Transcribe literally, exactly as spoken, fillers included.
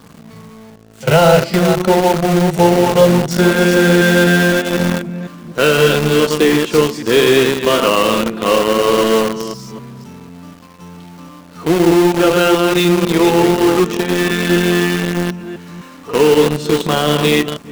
Trafił komu volunteer en los techos de Barrancas. Jugaba el niño Luche con sus manitas